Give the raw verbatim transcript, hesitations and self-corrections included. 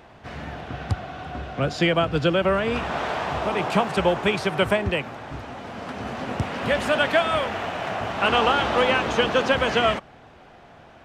Let's see about the delivery. Pretty comfortable piece of defending. Gives it a go. An alert reaction to Tiverton.